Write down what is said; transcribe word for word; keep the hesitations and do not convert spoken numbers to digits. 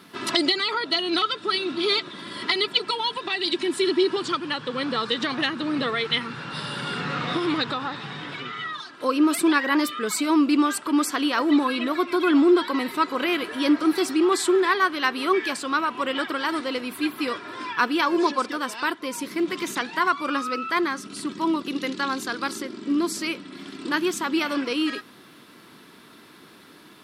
And then I heard that another plane hit. And if you go over by there, you can see the people jumping out the window. They're jumping out the window right now. Oh, my God. Oímos una gran explosión, vimos cómo salía humo y luego todo el mundo comenzó a correr y entonces vimos un ala del avión que asomaba por el otro lado del edificio. Había humo por todas partes y gente que saltaba por las ventanas. Supongo que intentaban salvarse, no sé. Nadie sabía dónde ir.